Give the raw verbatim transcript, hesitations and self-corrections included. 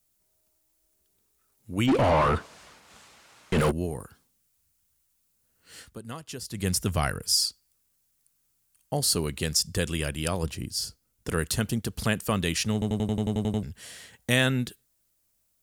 We are in a war. But not just against the virus, also against deadly ideologies that are attempting to plant foundational and